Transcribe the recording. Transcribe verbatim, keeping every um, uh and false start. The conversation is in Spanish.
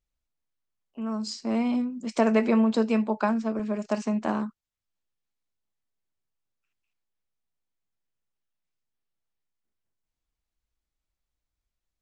No sé, estar de pie mucho tiempo cansa, prefiero estar sentada.